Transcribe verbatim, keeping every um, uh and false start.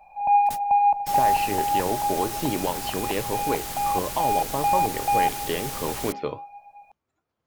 赛事由国际网球联合会和澳网官方委员会联合负责。